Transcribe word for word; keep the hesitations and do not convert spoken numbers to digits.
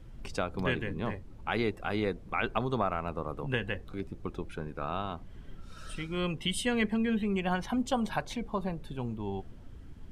기자 그 말이군요. 네네, 네. 아예 아예 말, 아무도 말 안 하더라도 네네. 그게 디폴트 옵션이다. 지금 디씨형의 평균 수익률이 한 삼 점 사칠 퍼센트 정도